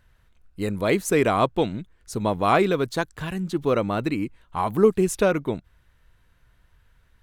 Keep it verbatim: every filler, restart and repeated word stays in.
என் wife செய்ற ஆப்பம் சும்மா வாயில வச்சா கரஞ்சு போற மாதிரி அவ்ளோ டேஸ்டா இருக்கும்.